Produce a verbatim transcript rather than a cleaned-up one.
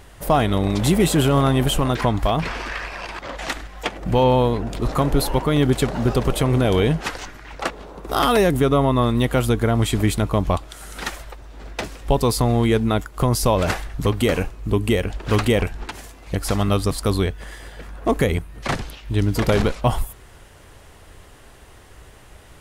fajną. Dziwię się, że ona nie wyszła na kompa, bo kompy spokojnie by, cię, by to pociągnęły. No ale jak wiadomo, no nie każda gra musi wyjść na kompa. Po to są jednak konsole. Do gier, do gier, do gier. Jak sama nazwa wskazuje. Okej. Okay. Idziemy tutaj by... O!